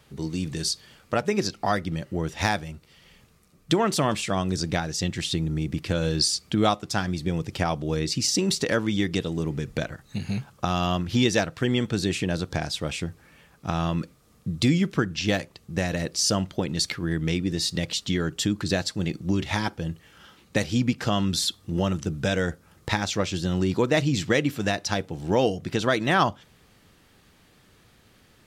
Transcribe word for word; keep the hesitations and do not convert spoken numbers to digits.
believe this, but I think it's an argument worth having. Dorance Armstrong is a guy that's interesting to me because throughout the time he's been with the Cowboys, he seems to every year get a little bit better. Mm-hmm. Um, he is at a premium position as a pass rusher. Um, do you project that at some point in his career, maybe this next year or two, because that's when it would happen, that he becomes one of the better pass rushers in the league, or that he's ready for that type of role? Because right now,